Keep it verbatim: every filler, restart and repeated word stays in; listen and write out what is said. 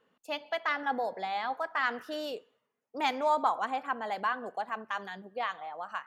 เช็คไปตามระบบแล้วก็ตามที่แมนนวลบอกว่าให้ทำอะไรบ้างหนูก็ทำตามนั้นทุกอย่างแล้วอะค่ะ